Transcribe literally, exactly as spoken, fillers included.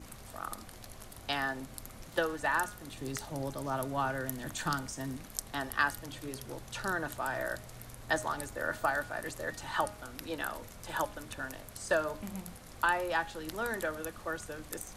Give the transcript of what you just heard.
from. And those aspen trees hold a lot of water in their trunks, and, and aspen trees will turn a fire as long as there are firefighters there to help them, you know, to help them turn it. So mm-hmm. I actually learned over the course of this